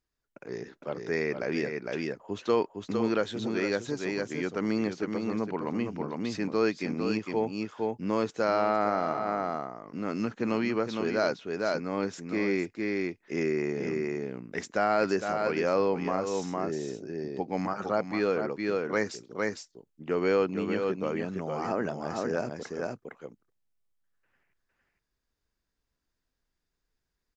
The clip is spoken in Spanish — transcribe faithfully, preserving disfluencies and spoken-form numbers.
Es parte de la vida, de la vida. Justo, justo muy gracioso que digas eso, porque yo también estoy pasando por lo mismo, por lo mismo. Siento de que mi hijo, mi hijo no está, no, no es que no viva su edad, su edad, no es que, que eh, está desarrollado más, más eh, un poco más rápido de lo que el resto, resto. Yo veo niños que todavía no hablan a esa edad, a esa edad, por ejemplo.